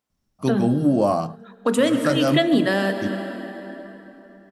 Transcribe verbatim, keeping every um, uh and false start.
购购物啊，我觉得你可以散散跟你步。的